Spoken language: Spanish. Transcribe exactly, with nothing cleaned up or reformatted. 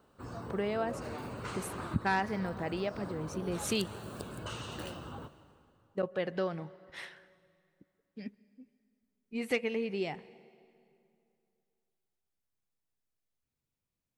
pruebas testificadas en notaría para yo decirle sí, lo perdono. ¿Y usted qué le diría?